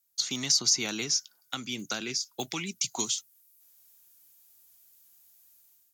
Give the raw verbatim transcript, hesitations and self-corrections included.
fines sociales, ambientales o políticos.